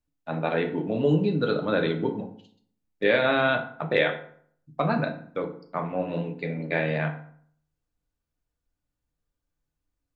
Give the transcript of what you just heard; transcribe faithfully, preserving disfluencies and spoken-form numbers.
antara ibumu mungkin terutama dari ibumu ya apa ya pernah nggak tuh kamu mungkin kayak